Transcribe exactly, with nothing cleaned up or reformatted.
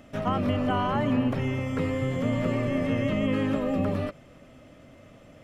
I'm in